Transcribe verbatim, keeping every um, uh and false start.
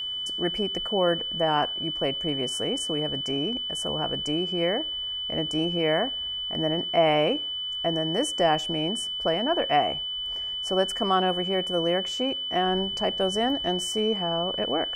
Repeat the chord that you played previously. So we have a D, so we'll have a D here, and a D here, and then an A, and then this dash means play another A. So let's come on over here to the lyric sheet and type those in and see how it works.